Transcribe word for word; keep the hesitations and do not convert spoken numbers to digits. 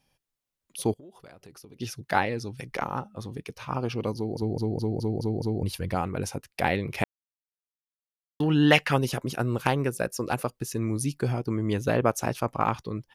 so hochwertig, so wirklich so geil, so vegan, also vegetarisch oder so, so, so, so, so, so, so, nicht vegan, weil es hat geilen Käse. So lecker und ich habe mich an ihn reingesetzt und einfach ein bisschen Musik gehört und mit mir selber Zeit verbracht und